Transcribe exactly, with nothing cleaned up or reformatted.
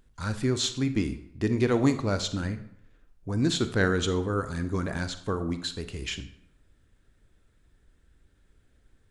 I feel sleepy. Didn't get a wink last night. When this affair is over, I am going to ask for a week's vacation.